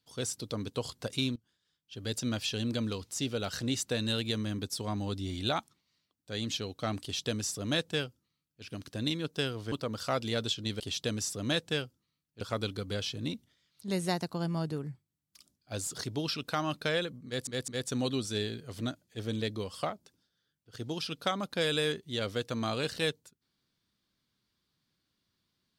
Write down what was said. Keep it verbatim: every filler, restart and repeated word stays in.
פוחסת אותם בתוך תאים, שבעצם מאפשרים גם להוציא ולהכניס את האנרגיה מהם בצורה מאוד יעילה, תאים שאורכם כ-שנים עשר מטר, יש גם קטנים יותר, ואותם אחד ליד השני וכ-שנים עשר מטר, אחד על גבי השני. לזה אתה קורא מודול. אז חיבור של כמה כאלה, בעצם, בעצם, בעצם מודול זה אבן, אבן לגו אחת, וחיבור של כמה כאלה יהווה את המערכת,